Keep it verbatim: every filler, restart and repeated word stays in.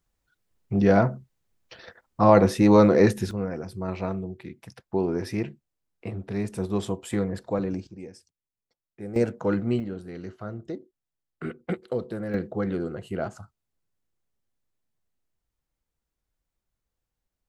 Ya. Ahora sí, bueno, esta es una de las más random que, que te puedo decir. Entre estas dos opciones, ¿cuál elegirías? ¿Tener colmillos de elefante o tener el cuello de una jirafa?